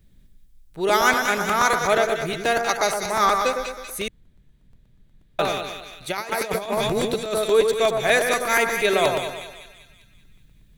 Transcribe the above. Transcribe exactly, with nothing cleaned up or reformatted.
पुरान अन्हार घरक भीतर अकस्मात जाहि सँ हम भूत सोचि क भय सँ काँपि गेलहुँ।